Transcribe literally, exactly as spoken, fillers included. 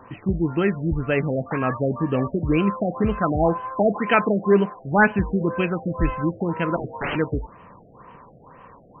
estudo os dois vídeos aí relacionados ao Tudão C Games, tá aqui no canal, pode ficar tranquilo, vai assistir, depois assistir esse vídeo, eu não quero dar spoiler.